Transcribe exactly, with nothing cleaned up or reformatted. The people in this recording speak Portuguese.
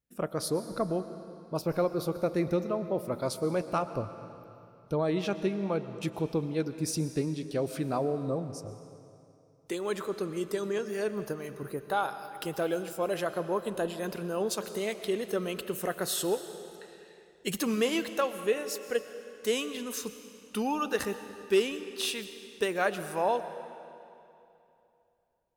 fracassou, acabou. Mas para aquela pessoa que está tentando, não, o fracasso foi uma etapa. Então aí já tem uma dicotomia do que se entende que é o final ou não, sabe? Tem uma dicotomia e tem um meio termo também, porque tá, quem tá olhando de fora já acabou, quem tá de dentro não, só que tem aquele também que tu fracassou e que tu meio que talvez pretende no futuro, de repente, pegar de volta.